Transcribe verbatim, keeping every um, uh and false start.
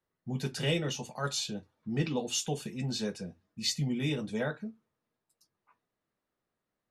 Moeten trainers of artsen middelen of stoffen inzetten die stimulerend werken?